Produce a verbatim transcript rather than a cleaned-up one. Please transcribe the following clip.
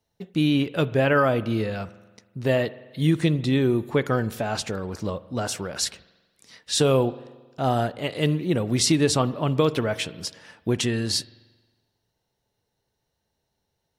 It'd be a better idea that you can do quicker and faster with lo- less risk. So, uh, and, and, you know, we see this on, on both directions, which is